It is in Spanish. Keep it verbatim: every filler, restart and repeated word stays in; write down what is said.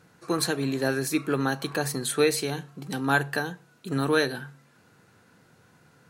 responsabilidades diplomáticas en Suecia, Dinamarca y Noruega.